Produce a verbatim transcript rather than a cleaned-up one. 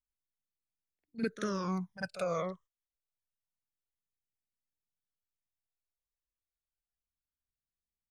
Betul, betul.